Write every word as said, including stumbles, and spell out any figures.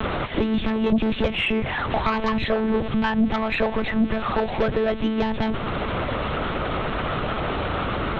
另一项研究显示，跨拉收入曼岛收获成本后获得抵押担保。